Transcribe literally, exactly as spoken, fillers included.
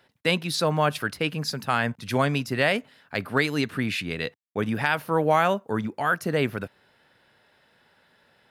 Thank you so much for taking some time to join me today. I greatly appreciate it. Whether you have for a while or you are today for the